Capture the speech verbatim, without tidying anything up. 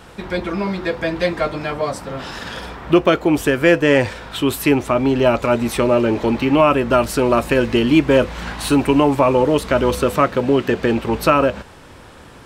Pentru un om independent ca dumneavoastră? După cum se vede, susțin familia tradițională în continuare, dar sunt la fel de liber, sunt un om valoros care o să facă multe pentru țară.